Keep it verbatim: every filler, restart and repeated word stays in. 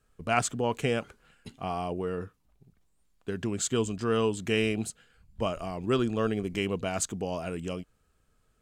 a basketball camp uh, where they're doing skills and drills, games, but um, really learning the game of basketball at a young